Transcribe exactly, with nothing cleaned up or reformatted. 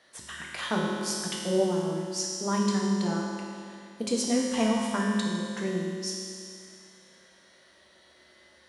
The pack hunts at all hours, light and dark. It is no pale phantom of dreams.